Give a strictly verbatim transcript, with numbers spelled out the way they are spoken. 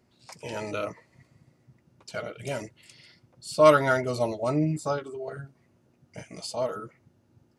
and uh, kind of, again, soldering iron goes on one side of the wire, and the solder